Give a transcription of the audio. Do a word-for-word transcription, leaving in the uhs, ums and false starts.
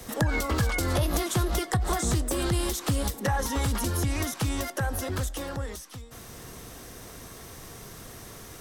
Эй, девчонки, как ваши делишки? Даже детишки в танце кошки-мышки.